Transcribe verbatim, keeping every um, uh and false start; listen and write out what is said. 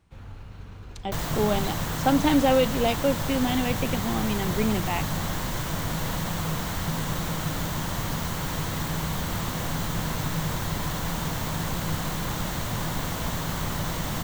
at school, and sometimes I would be like, oh, do you mind if I take it home? I mean, I'm bringing it back.